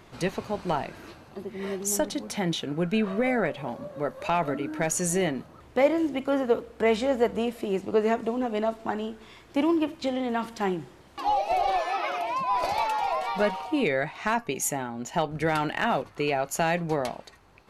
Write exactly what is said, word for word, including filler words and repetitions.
difficult life. Such attention would be rare at home, where poverty presses in. Parents, because of the pressures that they face, because they have, don't have enough money, they don't give children enough time. But here, happy sounds help drown out the outside world.